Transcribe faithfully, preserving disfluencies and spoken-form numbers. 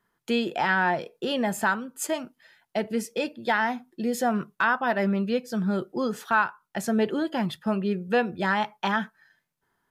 det er en af samme ting, at hvis ikke jeg ligesom arbejder i min virksomhed ud fra, altså med et udgangspunkt i, hvem jeg er,